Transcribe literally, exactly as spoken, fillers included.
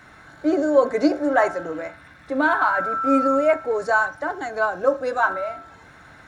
ပြည်သူကိုဂတိပြုလိုက်သလိုပဲကျမဟာဒီပြည်သူရဲ့ကိုစားတတ်နိုင်တော့လုပ်ပေးပါမယ်